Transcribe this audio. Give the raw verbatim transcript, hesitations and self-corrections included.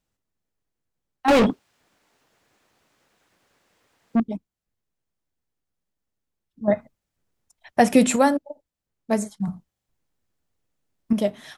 Ah oui, ok. Ouais. Parce que tu vois, nous- vas-y, dis-moi. Ok.